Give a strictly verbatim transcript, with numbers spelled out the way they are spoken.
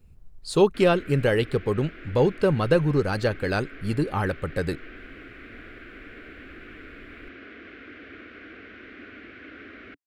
சோக்யால் என்று அழைக்கப்படும் பௌத்த மதகுரு ராஜாக்களால் இது ஆளப்பட்டது.